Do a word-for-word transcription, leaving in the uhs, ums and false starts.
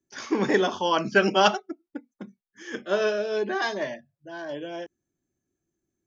ทำไมละครจังวะ เออ ๆ ได้แหละ ได้ ๆ